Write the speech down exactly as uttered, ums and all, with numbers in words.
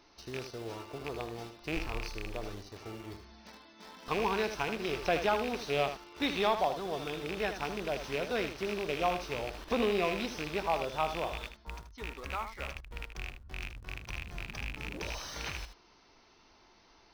其实是我工作当中经常使用到的一些工具。航空航天产品在加工时，必须要保证我们零件产品的绝对精度的要求，不能有一丝一毫的差错。精准搭设。